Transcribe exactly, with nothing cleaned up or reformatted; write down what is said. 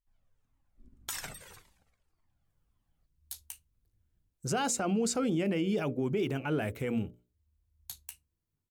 Za a samu sauyin yanayi a gobe idan Allah ya kai mu.